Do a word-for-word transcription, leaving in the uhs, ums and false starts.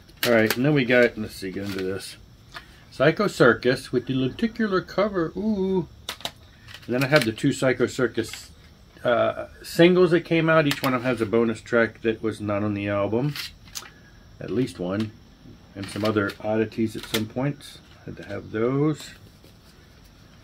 All right, and then we got, let's see, get into this. Psycho Circus with the lenticular cover. Ooh. And then I have the two Psycho Circus uh, singles that came out. Each one of them has a bonus track that was not on the album. At least one. And some other oddities at some points. Had to have those.